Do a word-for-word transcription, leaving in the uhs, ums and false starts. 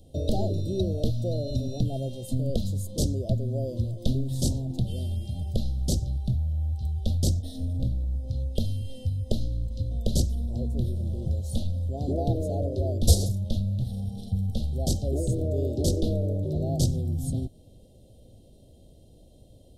That gear right there, the one that I just hit, to spin the other way and it moves onto the ring. Hopefully we can do this. Come on, box, out of the way. We got places to be. Now that means some